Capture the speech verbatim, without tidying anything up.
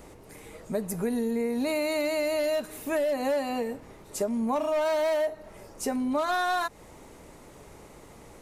ما تقول لي خفيت كم مرة كم مرة